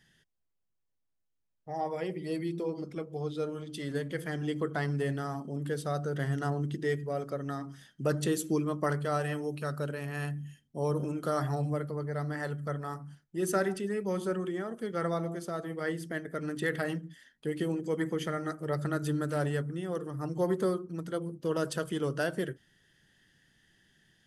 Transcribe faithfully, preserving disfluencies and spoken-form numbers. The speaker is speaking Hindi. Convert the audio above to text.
हाँ भाई, ये भी तो मतलब बहुत जरूरी चीज है कि फैमिली को टाइम देना, उनके साथ रहना, उनकी देखभाल करना। बच्चे स्कूल में पढ़ के आ रहे हैं, वो क्या कर रहे हैं, और उनका होमवर्क वगैरह में हेल्प करना। ये सारी चीजें बहुत जरूरी हैं। और फिर घर वालों के साथ भी भाई स्पेंड करना चाहिए टाइम, क्योंकि उनको भी खुश रहना रखना जिम्मेदारी है अपनी, और हमको भी तो मतलब थोड़ा अच्छा फील होता है फिर।